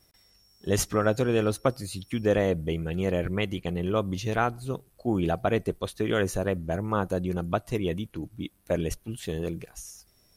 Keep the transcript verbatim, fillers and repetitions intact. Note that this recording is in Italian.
L'esploratore dello spazio si chiuderebbe in maniera ermetica nell'obice razzo, cui la parete posteriore sarebbe armata di una batteria di tubi per l'espulsione del gas.